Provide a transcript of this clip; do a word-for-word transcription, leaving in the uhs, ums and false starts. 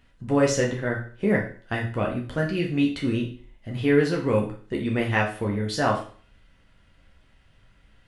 The boy said to her, "Here, I have brought you plenty of meat to eat, and here is a robe that you may have for yourself."